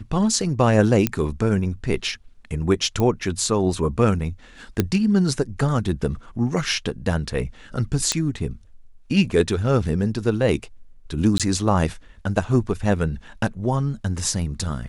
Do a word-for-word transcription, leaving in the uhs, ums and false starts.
Passing by a lake of burning pitch, in which tortured souls were burning, the demons that guarded them rushed at Dante and pursued him, eager to hurl him into the lake, to lose his life and the hope of heaven at one and the same time.